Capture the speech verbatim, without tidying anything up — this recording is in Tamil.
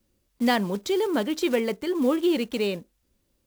நான் முற்றிலும் மகிழ்ச்சி வெள்ளத்தில் மூழ்கியிருக்கிறேன்.